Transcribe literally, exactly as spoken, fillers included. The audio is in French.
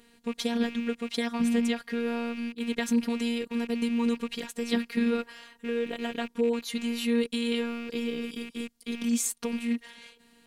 paupière, la double paupière, hein, c'est-à-dire que euh, y a des personnes qui ont des qu'on appelle des monopaupières, c'est-à-dire que euh, le, la, la, la peau au-dessus des yeux est, euh, est, est, est lisse, tendue.